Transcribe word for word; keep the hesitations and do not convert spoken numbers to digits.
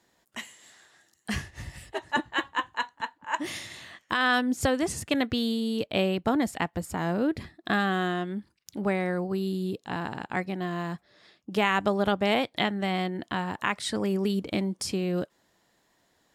um, so this is going to be a bonus episode um, where we uh, are going to gab a little bit and then uh, actually lead into